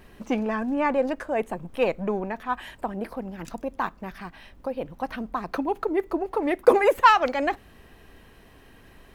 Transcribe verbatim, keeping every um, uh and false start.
จริงแล้วเนี่ยเดนก็เคยสังเกตดูนะคะตอนนี้คนงานเขาไปตัดนะคะก็เห็นเขาก็ทำปากขมุบขมิบขมุบขมิบก็ไม่ทราบเหมือนกันนะ